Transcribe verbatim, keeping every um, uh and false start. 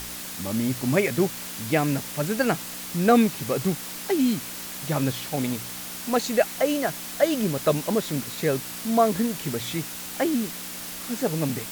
ꯃꯃꯤ ꯀꯨꯝꯍꯩ ꯑꯗꯨ ꯌꯥꯝꯅ ꯐꯖꯗꯅ ꯅꯝꯈꯤꯕ ꯑꯗꯨ ꯑꯩ ꯌꯥꯝꯅ ꯁꯥꯎꯅꯤꯡꯉꯤ꯫ ꯃꯁꯤꯗ ꯑꯩꯅ ꯑꯩꯒꯤ ꯃꯇꯝ ꯑꯃꯁꯨꯡ ꯁꯦꯜ ꯃꯥꯡꯍꯟꯈꯤꯕꯁꯤ ꯑꯩ ꯊꯥꯖꯕ ꯉꯝꯗꯦ꯫